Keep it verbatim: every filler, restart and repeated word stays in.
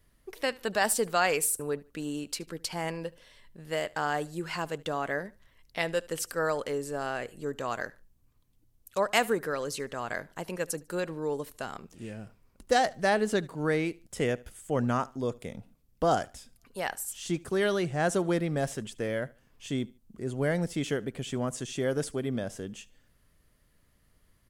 I think that the best advice would be to pretend that uh, you have a daughter and that this girl is uh, your daughter. Or every girl is your daughter. I think that's a good rule of thumb. Yeah. That that is a great tip for not looking. But yes, she clearly has a witty message there. She is wearing the t-shirt because she wants to share this witty message.